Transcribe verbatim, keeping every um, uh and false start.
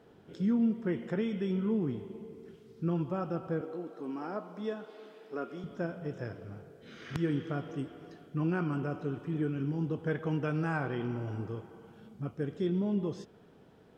chiunque crede in Lui non vada perduto, ma abbia la vita eterna. Dio infatti non ha mandato il Figlio nel mondo per condannare il mondo, ma perché il mondo